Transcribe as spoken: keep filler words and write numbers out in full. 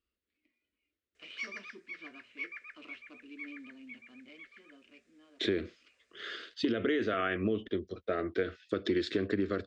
Això va suposar, de fet, el restabliment de la indipendència del regne de... Sì. Sì, la presa è molto importante, infatti rischi anche di farti